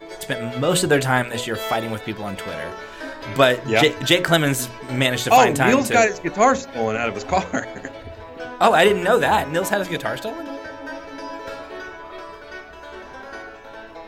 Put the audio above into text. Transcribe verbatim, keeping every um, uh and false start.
spent most of their time this year fighting with people on Twitter. But yeah. J- Jake Clemens managed to oh, find time Neil's to... Neil's got his guitar stolen out of his car. Oh, I didn't know that. Nils had his guitar stolen?